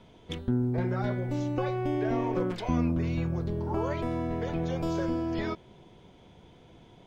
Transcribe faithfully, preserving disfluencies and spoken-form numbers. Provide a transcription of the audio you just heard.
And I will strike down upon thee with great vengeance and fury.